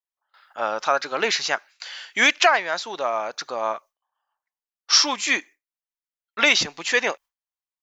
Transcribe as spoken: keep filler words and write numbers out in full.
呃它的这个类实现。由于占元素的这个数据类型不确定，